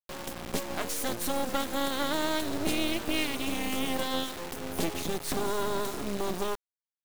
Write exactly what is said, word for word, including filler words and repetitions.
عکس تو بغل میگیرم، فکر تو